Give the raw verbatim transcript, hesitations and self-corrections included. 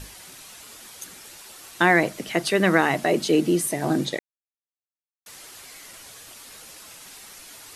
All right, The Catcher in the Rye by J D Salinger.